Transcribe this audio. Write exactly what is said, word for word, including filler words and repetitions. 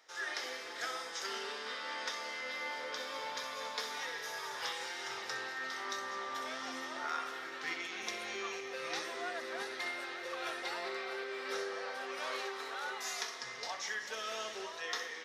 Double dare.